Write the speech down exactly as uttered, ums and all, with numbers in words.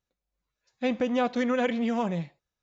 È impegnato in una riunione.